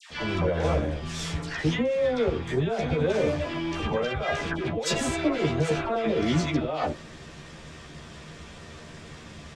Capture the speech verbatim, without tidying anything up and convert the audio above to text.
하는데 그게 왜냐하면 뭐랄까 원칙에 있는 사람의 의지가